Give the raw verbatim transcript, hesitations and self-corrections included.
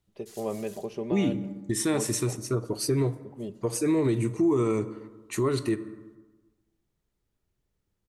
Peut-être qu'on va me mettre au chômage. Oui, c'est ça, c'est ça, c'est ça, forcément. Donc oui. Forcément, mais du coup, euh, tu vois, j'étais